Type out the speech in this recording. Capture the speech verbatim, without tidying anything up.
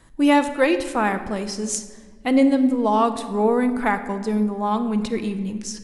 We have great fireplaces, and in them the logs roar and crackle during the long winter evenings.